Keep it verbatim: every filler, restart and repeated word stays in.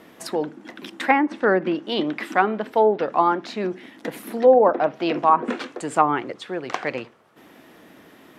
We'll transfer the ink from the folder onto the floor of the embossed design. It's really pretty.